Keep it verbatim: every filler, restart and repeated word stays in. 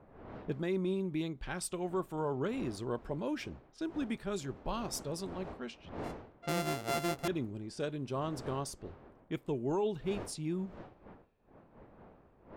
It may mean being passed over for a raise or a promotion simply because your boss doesn't like Christians. He wasn't kidding when he said in John's Gospel, "If the world hates you,